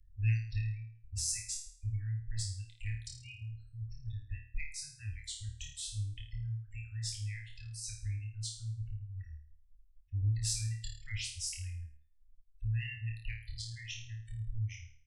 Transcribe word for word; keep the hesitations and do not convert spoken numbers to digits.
Maintaining the sixth order imprisonment, Captain Eagle concluded that exomatics were too slow to deal with the ice layer still separating us from open water. So we decided to crush this layer. The man had kept his original composure.